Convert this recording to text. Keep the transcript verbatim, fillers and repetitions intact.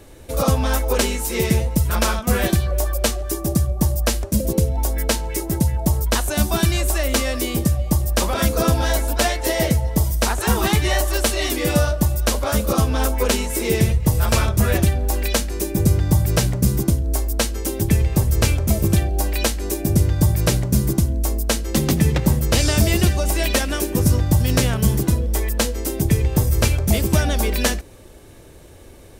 Comme un policier dans ma prête. Assez bonnie c'est yoni. Compagnie comme un sous-traité. Assez ouédié c'est mieux. Compagnie comme un policier dans ma prête.